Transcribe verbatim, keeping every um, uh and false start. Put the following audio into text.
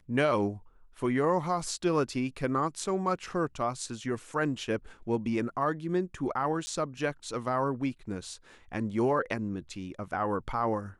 No, for your hostility cannot so much hurt us as your friendship will be an argument to our subjects of our weakness, and your enmity of our power.